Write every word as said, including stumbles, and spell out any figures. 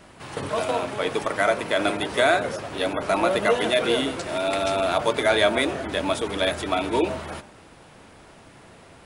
Itu perkara tiga enam tiga, yang pertama T K P-nya di uh, Apotek Al Yamin, tidak masuk wilayah Cimanggung.